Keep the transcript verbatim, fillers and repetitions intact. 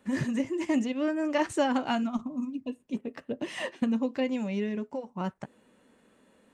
全然自分がさ、あの、海が好きだから、あの、他にもいろいろ候補あった。